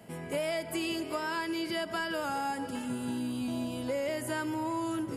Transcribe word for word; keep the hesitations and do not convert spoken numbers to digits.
Te tinkwani je palwandi les amours